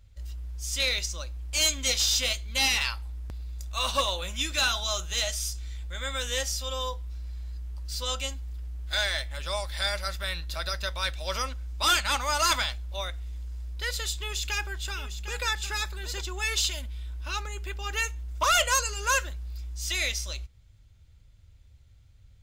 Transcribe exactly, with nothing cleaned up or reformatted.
Seriously, end this shit now! Oh, and you gotta love this. Remember this little slogan? Hey, has your cat has been seducted by poison? Fine, on to eleven! Or, this is New Cybertron. We got trapped in a situation. How many people did? Fine, on to eleven! Seriously.